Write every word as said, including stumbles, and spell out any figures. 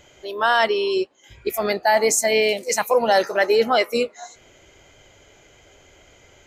Animar y, y fomentar ese, esa fórmula del cooperativismo, decir